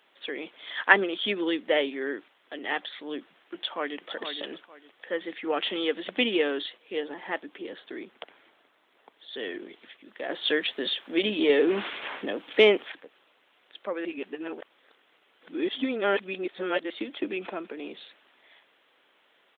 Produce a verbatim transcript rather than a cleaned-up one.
Three. I mean, if you believe that, you're an absolute retarded person. Because if you watch any of his videos, he doesn't have a P S three. So, if you guys search this video, no offense, but it's probably good to know. We're doing our being some of these YouTubing companies.